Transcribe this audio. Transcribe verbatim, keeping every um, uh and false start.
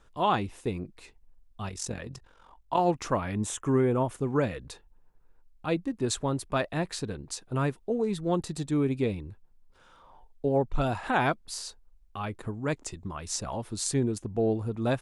"I think," I said, "I'll try and screw it off the red. I did this once by accident, and I've always wanted to do it again. Or perhaps," I corrected myself as soon as the ball had left